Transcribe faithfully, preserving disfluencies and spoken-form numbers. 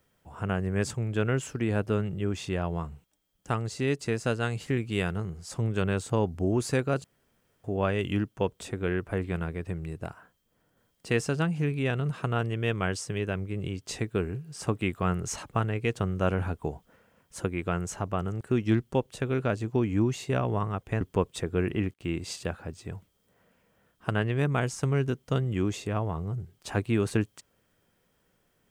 하나님의 성전을 수리하던 요시야 왕. 당시의 제사장 hil기야는 성전에서 모세가 여호와의 율법책을 발견하게 됩니다. 제사장 hil기야는 하나님의 말씀이 담긴 이 책을 서기관 사반에게 전달을 하고 서기관 사반은 그 율법책을 가지고 요시야 왕 앞에 율법책을 읽기 시작하지요. 하나님의 말씀을 듣던 요시야 왕은 자기 옷을